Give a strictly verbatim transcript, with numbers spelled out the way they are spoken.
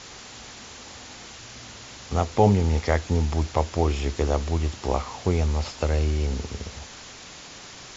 Напомни мне как-нибудь попозже, когда будет плохое настроение.